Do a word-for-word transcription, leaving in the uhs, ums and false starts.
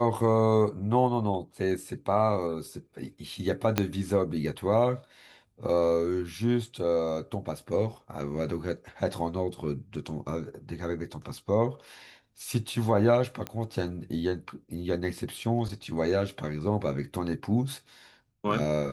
Alors, euh, non, non, non, c'est c'est pas, euh, c'est pas- il n'y a pas de visa obligatoire, euh, juste euh, ton passeport euh, va donc être être en ordre de ton, euh, avec ton passeport. Si tu voyages, par contre, il y a une, il y a une, il y a une exception. Si tu voyages, par exemple, avec ton épouse, Ouais. euh,